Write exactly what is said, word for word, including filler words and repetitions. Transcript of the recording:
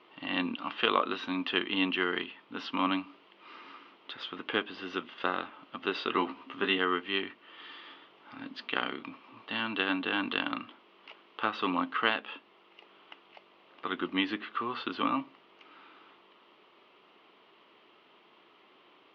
and I feel like listening to Ian Dury this morning, just for the purposes of, uh, of this little video review. Let's go down, down, down, down, past all my crap. A lot of good music, of course, as well.